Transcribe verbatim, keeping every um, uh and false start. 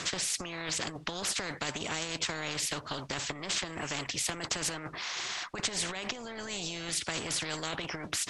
just smears and bolstered by the I H R A's so-called definition of anti-Semitism, which is regularly used by Israel lobby groups